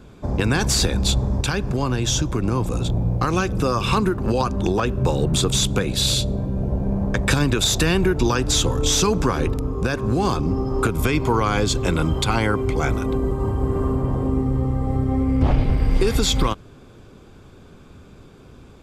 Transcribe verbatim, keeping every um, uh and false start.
In that sense, Type one A supernovas are like the one hundred watt light bulbs of space. A kind of standard light source so bright that one could vaporize an entire planet. If astronomers